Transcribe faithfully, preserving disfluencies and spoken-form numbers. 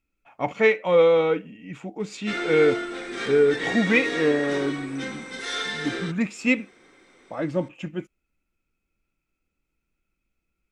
Après, heu, il faut aussi, heu heu, trouver, hem, le public cible. Par exemple, tu peux